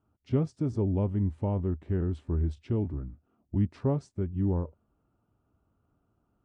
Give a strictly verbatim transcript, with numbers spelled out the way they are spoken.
Just as a loving father cares for his children, we trust that you are